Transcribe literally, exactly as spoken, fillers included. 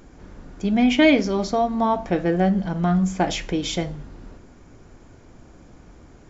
Dementia is also more prevalent among such patients.